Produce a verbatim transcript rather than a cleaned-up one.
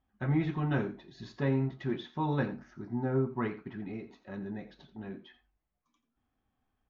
A musical note is sustained to its full length with no break between it and the next note.